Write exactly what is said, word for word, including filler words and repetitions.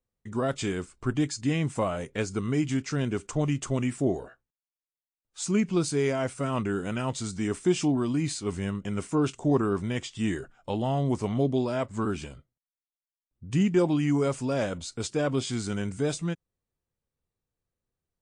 Grachev predicts GameFi as the major trend of twenty twenty-four. Sleepless A I founder announces the official release of him in the first quarter of next year, along with a mobile app version. D W F Labs establishes an investment